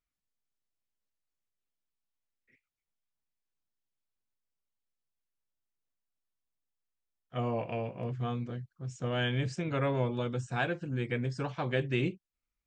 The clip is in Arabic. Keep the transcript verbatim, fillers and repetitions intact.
اه اه اه فهمتك، بس هو يعني نفسي نجربها والله. بس عارف اللي كان نفسي اروحها بجد ايه؟